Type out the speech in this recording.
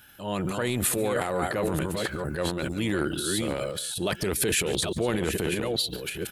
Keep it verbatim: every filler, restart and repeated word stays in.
on praying for our government, our government leaders, uh, elected officials, appointed officials,